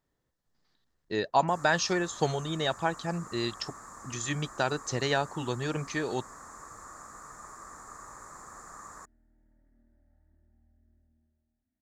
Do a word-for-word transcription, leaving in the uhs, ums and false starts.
Ee, ama ben şöyle somonu yine yaparken e, çok cüzi miktarda tereyağı kullanıyorum ki o